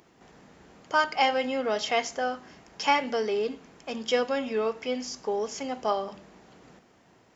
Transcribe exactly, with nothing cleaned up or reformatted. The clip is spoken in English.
Park Avenue Rochester Campbell Lane and German European School Singapore